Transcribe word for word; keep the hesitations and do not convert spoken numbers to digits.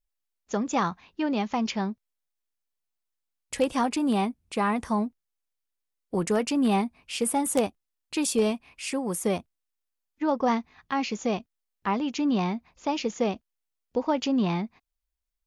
总角幼年泛称。垂髫之年指儿童。五浊之年十三岁，治学十五岁。弱冠二十岁，而立之年三十岁，不惑之年